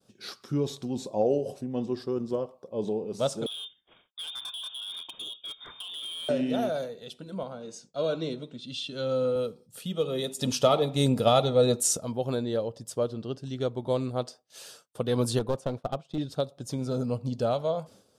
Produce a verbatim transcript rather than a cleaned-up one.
spürst du es auch, wie man so schön sagt. Also es Was? Äh, ja, ich bin immer heiß. Aber nee, wirklich, ich äh, fiebere jetzt dem Start entgegen, gerade weil jetzt am Wochenende ja auch die zweite und dritte Liga begonnen hat, von der man sich ja Gott sei Dank verabschiedet hat, beziehungsweise noch nie da war.